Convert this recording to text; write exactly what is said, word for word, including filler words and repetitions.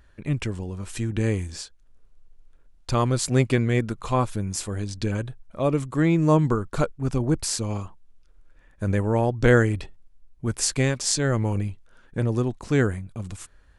an interval of a few days. Thomas Lincoln made the coffins for his dead out of green lumber cut with a whipsaw, and they were all buried with scant ceremony in a little clearing of the